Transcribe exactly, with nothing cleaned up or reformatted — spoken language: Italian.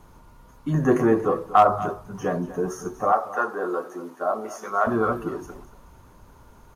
Il decreto Ad Gentes tratta dell'attività missionaria della Chiesa.